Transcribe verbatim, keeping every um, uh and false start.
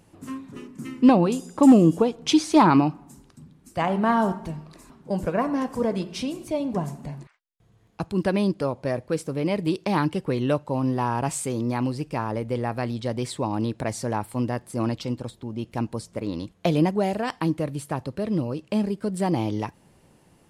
Noi comunque ci siamo. Time Out, un programma a cura di Cinzia Inguanta. Appuntamento per questo venerdì è anche quello con la rassegna musicale della Valigia dei Suoni presso la Fondazione Centro Studi Campostrini. Elena Guerra ha intervistato per noi Enrico Zanella.